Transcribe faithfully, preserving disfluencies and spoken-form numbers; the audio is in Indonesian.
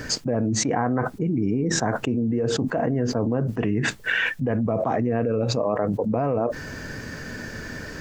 Dan si anak ini saking dia sukanya sama drift dan bapaknya adalah seorang pembalap,